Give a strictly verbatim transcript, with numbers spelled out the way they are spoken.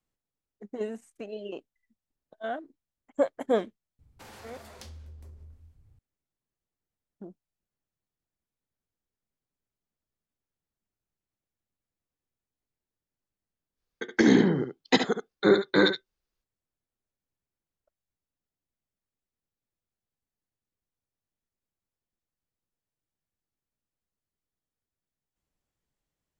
Sí. Ah.